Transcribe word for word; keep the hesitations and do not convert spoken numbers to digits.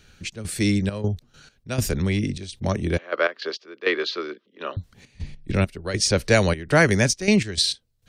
There's no fee, no nothing. We just want you to have access to the data so that, you know, you don't have to write stuff down while you're driving. That's dangerous.